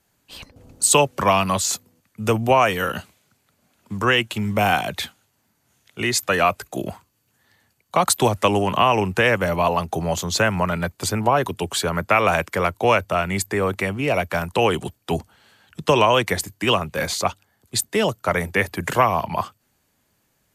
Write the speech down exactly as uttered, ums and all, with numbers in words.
Sopranos, The Wire, Breaking Bad. Lista jatkuu. kaksituhattaluvun alun T V-vallankumous on semmoinen, että sen vaikutuksia me tällä hetkellä koetaan ja niistä ei oikein vieläkään toivuttu. Nyt ollaan oikeasti tilanteessa, missä telkkariin tehty draama